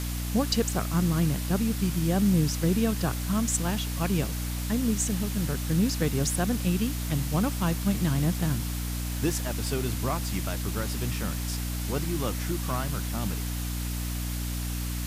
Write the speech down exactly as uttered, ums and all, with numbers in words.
More tips are online at W B B M news radio dot com slash audio. I'm Lisa Hilgenberg for News Radio seven eighty and one oh five point nine F M. This episode is brought to you by Progressive Insurance. Whether you love true crime or comedy,